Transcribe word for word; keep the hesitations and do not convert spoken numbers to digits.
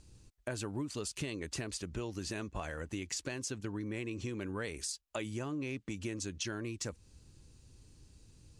As a ruthless king attempts to build his empire at the expense of the remaining human race, a young ape begins a journey to